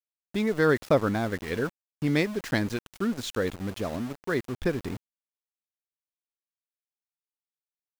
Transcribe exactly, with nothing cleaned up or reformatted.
Being a very clever navigator, he made the transit through the Strait of Magellan with great rapidity.